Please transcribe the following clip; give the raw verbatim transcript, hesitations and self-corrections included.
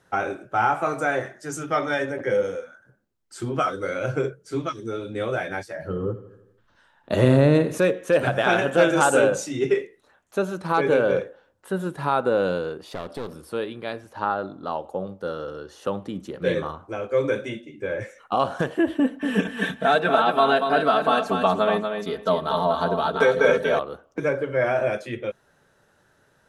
把把它放在就是放在那个厨房的厨房的牛奶拿起来喝，哎，所以所以他等一下，这他就是他生的，气，这是他对对的，对，这是他的小舅子，所以应该是她老公的兄弟姐妹对，吗？老公的弟弟，对，好，然后就把它放在，他就把它放在厨房上面解冻，然后他就把它拿去喝对对对，掉了。他就被他拿去喝。